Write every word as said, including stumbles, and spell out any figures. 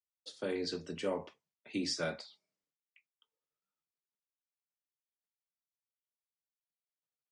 phase of the job, he said.